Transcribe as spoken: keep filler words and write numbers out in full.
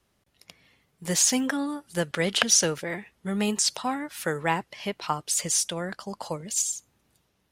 The single "The Bridge Is Over" remains par for rap hip hop's historical course.